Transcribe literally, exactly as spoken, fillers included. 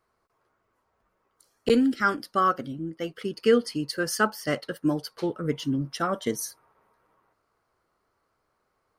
In count bargaining, they plead guilty to a subset of multiple original charges.